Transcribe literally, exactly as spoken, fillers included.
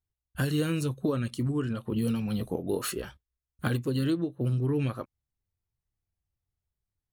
Alianza kuwa na kiburi na kujiona mwenye kuogofya. Alipojaribu kunguruma